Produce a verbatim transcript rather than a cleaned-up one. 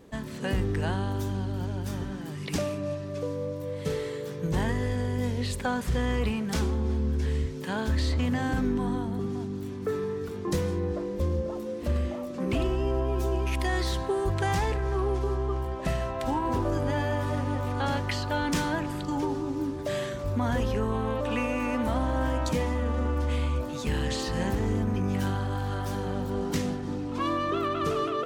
Nesta serina ta cinema νύχτες που περνούν που δεν θα ξαναρθούν μαγιό κλίμα και για σένα